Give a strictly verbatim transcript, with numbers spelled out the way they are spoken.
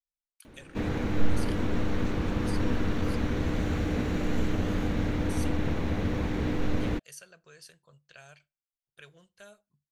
Esa la puedes encontrar. Pregunta